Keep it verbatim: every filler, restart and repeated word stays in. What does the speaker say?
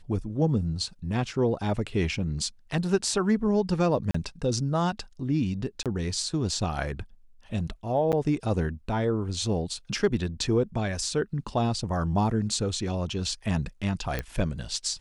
with woman's natural avocations, and that cerebral development does not lead to race suicide, and all the other dire results attributed to it by a certain class of our modern sociologists and anti-feminists.